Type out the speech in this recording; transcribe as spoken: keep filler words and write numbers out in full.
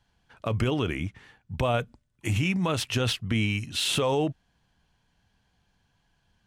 ability, but he must just be so